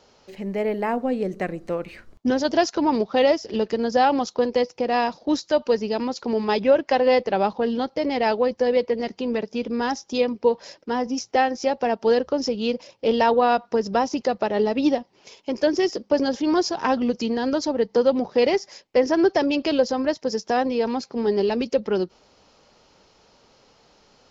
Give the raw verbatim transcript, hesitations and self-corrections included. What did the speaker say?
defender el agua y el territorio. Nosotras como mujeres lo que nos dábamos cuenta es que era justo, pues digamos, como mayor carga de trabajo el no tener agua y todavía tener que invertir más tiempo, más distancia para poder conseguir el agua pues básica para la vida. Entonces, pues nos fuimos aglutinando sobre todo mujeres, pensando también que los hombres pues estaban, digamos, como en el ámbito productivo.